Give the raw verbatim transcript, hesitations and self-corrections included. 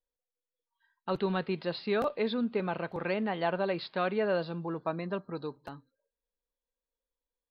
Automatització és un tema recurrent al llarg de la història de desenvolupament del producte.